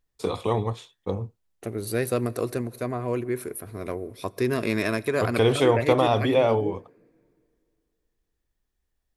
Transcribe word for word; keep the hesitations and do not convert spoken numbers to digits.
بس اخلاقهم وحش، فاهم؟ طب ازاي؟ طب ما انت قلت المجتمع هو اللي بيفرق، فاحنا لو حطينا يعني انا ما كده انا بتكلمش بحاول اهيت لك مجتمع معاك بيئة الموضوع. او